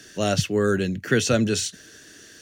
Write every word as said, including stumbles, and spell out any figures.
last word. And Chris, I'm just